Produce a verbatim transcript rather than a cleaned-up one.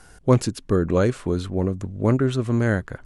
Once its bird life was one of the wonders of America.